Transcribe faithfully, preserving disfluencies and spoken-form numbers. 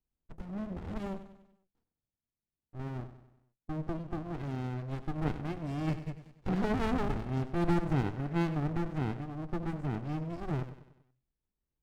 Cũng cũng cũng là nhiều công việc đấy nhỉ. Tôi đơn giản, tôi nghe nó đơn giản nhưng nó không đơn giản như em nghĩ được.